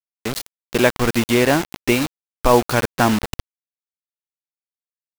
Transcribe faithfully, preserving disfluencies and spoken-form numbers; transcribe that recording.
de la cordillera de Paucartambo.